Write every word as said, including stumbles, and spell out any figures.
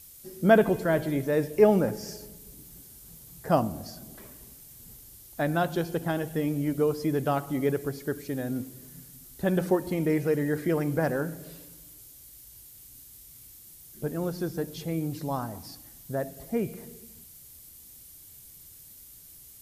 medical tragedies as illness comes. And not just the kind of thing you go see the doctor, you get a prescription, and ten to fourteen days later you're feeling better. But illnesses that change lives, that take